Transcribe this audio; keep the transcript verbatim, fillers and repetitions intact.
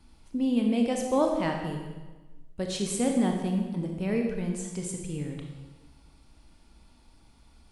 me and make us both happy." But she said nothing, and the fairy prince disappeared.